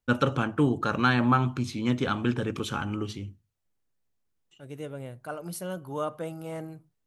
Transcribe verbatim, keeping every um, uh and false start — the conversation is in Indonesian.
nggak terbantu karena emang bijinya diambil dari perusahaan lu sih. Oh gitu ya Bang ya. Kalau misalnya gua pengen